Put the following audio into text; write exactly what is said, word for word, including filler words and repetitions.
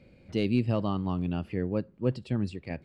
Dave, you've held on long enough here. What what determines your captain?